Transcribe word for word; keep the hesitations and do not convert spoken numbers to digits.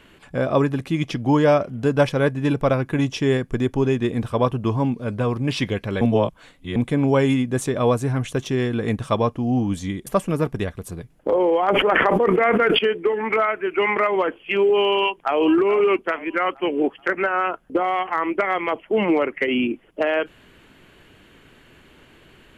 اوریدل کیږي چې گویا د شرایط د لپاره کړی چې په دې پوده د انتخاباتو دوهم دور نشي ګټلای مو يمكن وای د سي اوازې هم شته چې له انتخاباتو ووزي تاسو نظر په دې اړه څه دی او اصل خبر دا ده چې دومره د دومره وسیو او لوی تغییرات غوښتنه دا همدغه مفهوم ورکوي